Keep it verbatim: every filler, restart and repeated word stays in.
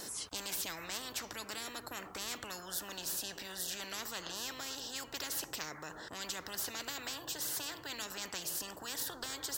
Inicialmente, o programa contempla os municípios de Nova Lima e Rio Piracicaba, onde aproximadamente cento e noventa e cinco estudantes